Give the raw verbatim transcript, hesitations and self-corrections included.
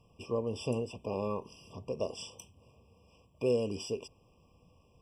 Robinson, it's about, I bet that's barely six.